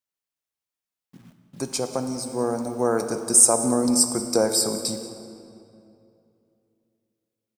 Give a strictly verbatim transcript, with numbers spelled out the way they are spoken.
The Japanese were unaware that the submarines could dive so deep.